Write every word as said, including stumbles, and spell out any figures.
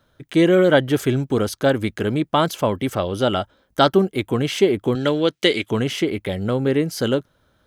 केरळ राज्य फिल्म पुरस्कार विक्रमी पांच फावटीं फावो जाला, तातूंत एकुणीसशें एकोणव्वद ते एकुणीसशें एक्याण्णव मेरेन सलग